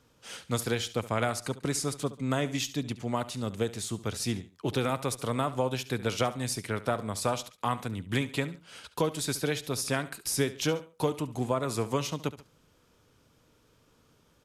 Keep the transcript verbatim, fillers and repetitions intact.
На срещата в Аляска присъстват най-висшите дипломати на двете суперсили. От едната страна водещ е държавният секретар на САЩ Антони Блинкен, който се среща с Янг Се Ча, който отговаря за външната